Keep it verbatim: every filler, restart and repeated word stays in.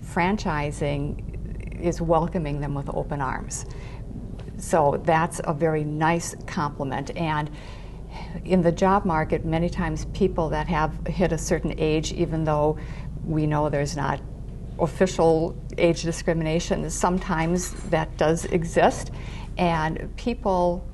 Franchising is welcoming them with open arms. So that's a very nice compliment. And in the job market, many times people that have hit a certain age, even though we know there's not official age discrimination, sometimes that does exist. And people